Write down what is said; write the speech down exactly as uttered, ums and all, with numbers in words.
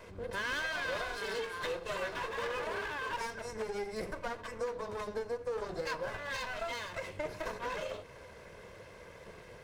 ये बाकी दो भगवान दे तो हो जाएगा।